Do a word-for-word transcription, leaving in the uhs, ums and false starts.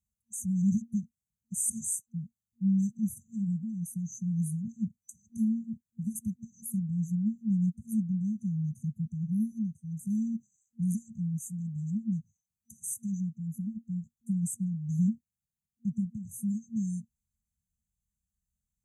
C'est un rite faste, offrir le roi à son choisi, tout en respectant ses besoins, mais ne pas oublier que notre compagnon, notre enfant, les autres aussi les besoins, tout ce que je peux faire pour qu'on soit bien, et que parfois,